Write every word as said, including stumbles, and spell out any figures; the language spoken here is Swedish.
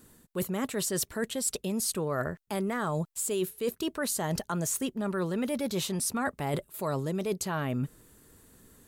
with mattresses purchased in-store. And now, save fifty percent on the Sleep Number limited edition smart bed for a limited time.